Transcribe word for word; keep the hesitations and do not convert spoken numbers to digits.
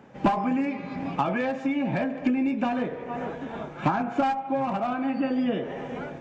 public Owaisi health clinic डाले खान साहब को हराने के लिए